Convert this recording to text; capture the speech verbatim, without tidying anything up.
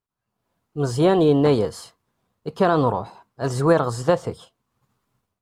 Meẓyan yenna-as: Kker ad nruḥ, ad zwireɣ sdat-k.